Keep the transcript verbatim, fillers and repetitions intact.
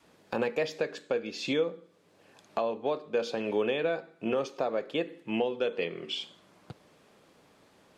En aquesta expedició, el bot de Sangonera no estava quiet molt de temps.